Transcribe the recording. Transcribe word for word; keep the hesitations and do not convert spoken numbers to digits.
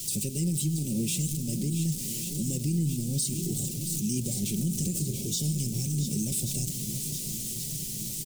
فكان دايما في مناوشات ما بيننا وما بين النواصي الاخرى. ليه بقى؟ عشان وانت راكب الحصان يا معلم اللفه بتاعتك